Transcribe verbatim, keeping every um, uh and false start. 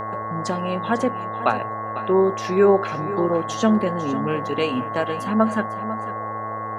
공장의 화재 폭발, 또 주요 간부로 추정되는 인물들의 잇따른 사망 사건